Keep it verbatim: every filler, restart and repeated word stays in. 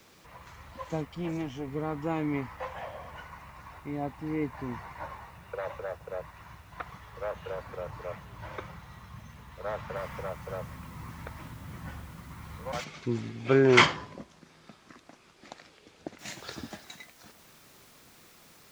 такими же городами и ответил. Раз, раз, раз. Раз, раз, раз, раз. Раз, раз, раз, раз. Блин.